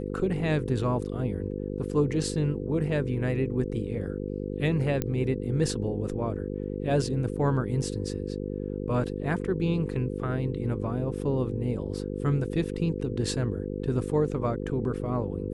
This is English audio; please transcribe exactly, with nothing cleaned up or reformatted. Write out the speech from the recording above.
could have dissolved iron, the phlogiston would have united with the air, and have made it immiscible with water, as in the former instances. But after being confined in a vial full of nails from the fifteenth of December to the fourth of October following,